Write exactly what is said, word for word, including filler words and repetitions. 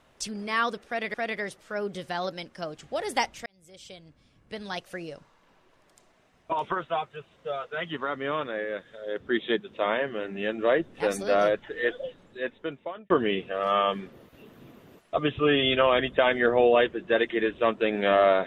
to now the Predator, Predators pro development coach. What has that transition been like for you? Well, first off, just uh, thank you for having me on. I, I appreciate the time and the invite. Absolutely. And uh, it's, it's, it's been fun for me. Um, obviously, you know, anytime your whole life is dedicated to something, uh,